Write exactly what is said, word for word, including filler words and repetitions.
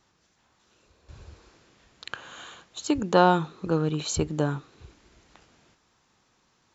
всегда говори всегда